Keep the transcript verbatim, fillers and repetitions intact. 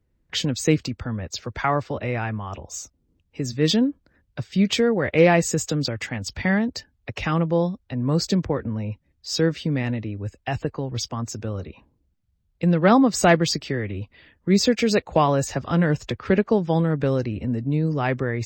of safety permits for powerful A I models. His vision? A future where A I systems are transparent, accountable, and most importantly, serve humanity with ethical responsibility. In the realm of cybersecurity, researchers at Qualys have unearthed a critical vulnerability in the new Library